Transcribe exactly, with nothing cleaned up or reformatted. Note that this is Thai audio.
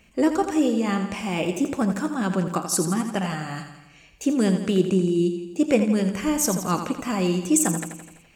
แล้วก็พยายามแผ่อิทธิพลเข้ามาบนเกาะสุมาตราที่เมืองปีดีที่เป็นเมืองท่าส่งออกพริกไทยที่สำ